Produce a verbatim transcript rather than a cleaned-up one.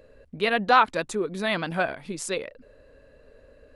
Get a doctor to examine her, he said.